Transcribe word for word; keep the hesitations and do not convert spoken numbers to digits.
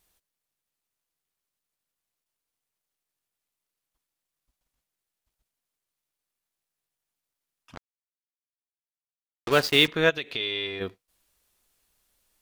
Algo así, fíjate que